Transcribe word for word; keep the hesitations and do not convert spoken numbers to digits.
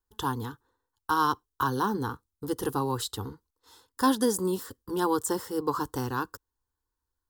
a Alana wytrwałością. Każde z nich miało cechy bohatera,